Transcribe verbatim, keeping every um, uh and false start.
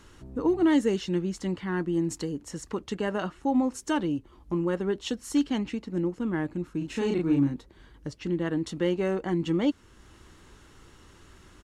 The Organization of Eastern Caribbean States has put together a formal study on whether it should seek entry to the North American Free Trade Agreement, as Trinidad and Tobago and Jamaica